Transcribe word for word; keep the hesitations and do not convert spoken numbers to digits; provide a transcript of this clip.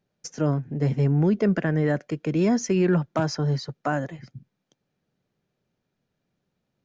Demostró desde muy temprana edad que quería seguir los pasos de sus padres.